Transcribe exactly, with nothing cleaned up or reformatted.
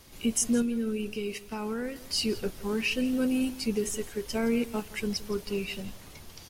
It nominally gave power to apportion money to the Secretary of Transportation.